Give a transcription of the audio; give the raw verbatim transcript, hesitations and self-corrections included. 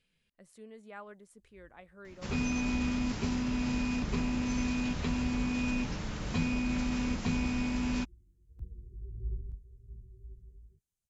As soon as Yowler disappeared, I hurried over.